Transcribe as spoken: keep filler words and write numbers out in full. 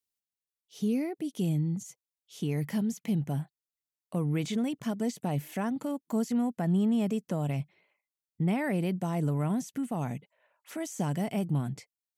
Here begins Here Comes Pimpa, originally published by Franco Cosimo Panini Editore, narrated by Laurence Bouvard for Saga Egmont,